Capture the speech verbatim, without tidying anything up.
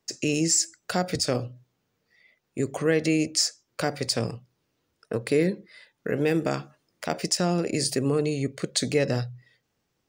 is capital. You credit capital. Okay? Remember, capital is the money you put together